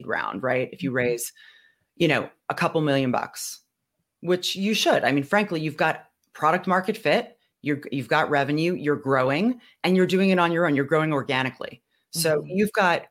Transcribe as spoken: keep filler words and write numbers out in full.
round, right? If you raise, you know, a couple million bucks, which you should. I mean, frankly, you've got product market fit, you're, you've got revenue, you're growing, and you're doing it on your own. You're growing organically. So mm-hmm. you've got